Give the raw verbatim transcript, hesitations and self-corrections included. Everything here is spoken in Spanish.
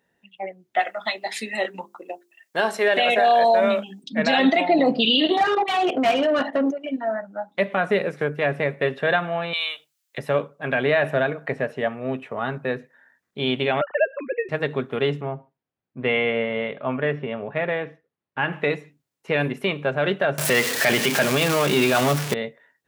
reventarnos ahí las fibras del músculo. No, sí, dale. Pero o sea, yo entre que lo equilibrio me, me ha ido bastante bien, la verdad. Es fácil, es que de hecho era muy... Eso, en realidad eso era algo que se hacía mucho antes. Y digamos, las competencias de culturismo de hombres y de mujeres antes sí eran distintas. Ahorita se califica lo mismo y digamos que